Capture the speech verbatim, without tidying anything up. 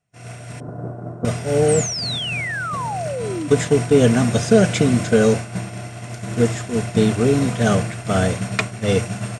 the hole, which will be a number thirteen drill, which will be reamed out by a